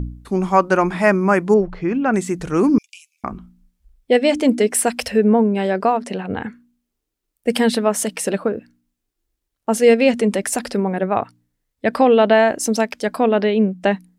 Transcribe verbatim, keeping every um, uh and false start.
Hon hade dem hemma i bokhyllan i sitt rum innan. Jag vet inte exakt hur många jag gav till henne. Det kanske var sex eller sju. Alltså jag vet inte exakt hur många det var. Jag kollade, som sagt, jag kollade inte.